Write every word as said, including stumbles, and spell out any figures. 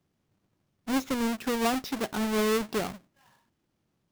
listening to wanted on the radio.